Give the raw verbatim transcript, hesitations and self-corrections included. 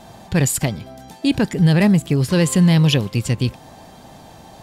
Prskanje. Ipak na vremenske uslove se ne može uticati.